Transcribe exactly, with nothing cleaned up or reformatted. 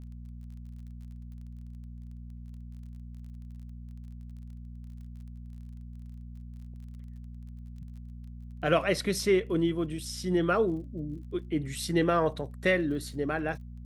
Alors, est-ce que c'est au niveau du cinéma ou ou et du cinéma en tant que tel, le cinéma là